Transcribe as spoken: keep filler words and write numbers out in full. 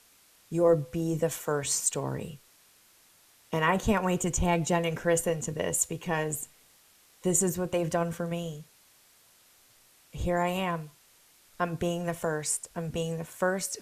your Be the First story. And I can't wait to tag Jen and Chris into this, because this is what they've done for me. Here I am. I'm being the first. I'm being the first